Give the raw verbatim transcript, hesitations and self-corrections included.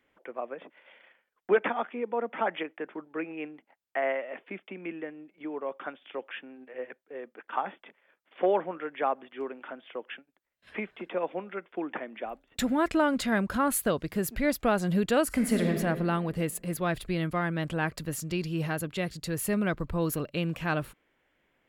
of it. We're talking about a project that would bring in a fifty million euro construction uh, uh, cost, four hundred jobs during construction, fifty to one hundred full-time jobs. To what long-term cost, though? Because Pierce Brosnan, who does consider himself, along with his, his wife, to be an environmental activist, indeed he has objected to a similar proposal in California.